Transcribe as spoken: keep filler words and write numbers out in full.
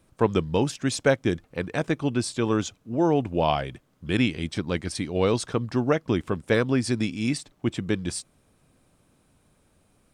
from the most respected and ethical distillers worldwide. Many Ancient Legacy oils come directly from families in the East which have been dis-